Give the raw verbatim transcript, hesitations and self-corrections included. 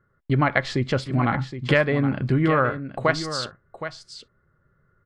You might actually just want to get in, do your quests, quests